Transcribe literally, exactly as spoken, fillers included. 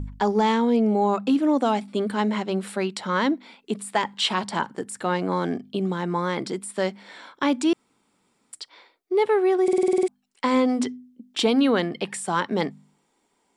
allowing more, even although I think I'm having free time, it's that chatter that's going on in my mind. It's the idea, never really, and genuine excitement